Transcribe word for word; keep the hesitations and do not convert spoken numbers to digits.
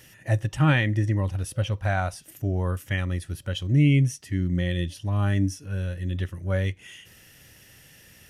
At the time, Disney World had a special pass for families with special needs to manage lines uh, in a different way.